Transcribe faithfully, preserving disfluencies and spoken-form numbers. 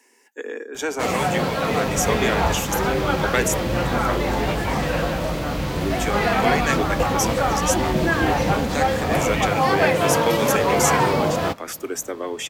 że zarządził nie sobie, ale też wszystkim obecnym ludziom kolejnego takiego samego zestawu. Tak zaczęto z powodzeniem serwować napas, które stawało się